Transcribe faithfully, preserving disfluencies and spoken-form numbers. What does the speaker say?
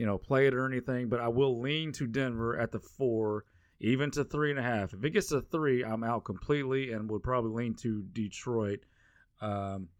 you know, play it or anything, but I will lean to Denver at the four, even to three and a half. If it gets to three, I'm out completely and would probably lean to Detroit. Um,